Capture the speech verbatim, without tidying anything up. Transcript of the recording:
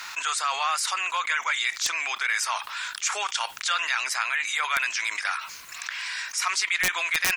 조사와 선거 결과 예측 모델에서 초접전 양상을 이어가는 중입니다. 삼십일 일 공개된